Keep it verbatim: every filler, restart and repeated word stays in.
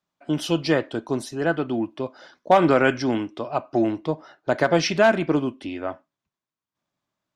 Un soggetto è considerato adulto quando ha raggiunto, appunto, la capacità riproduttiva.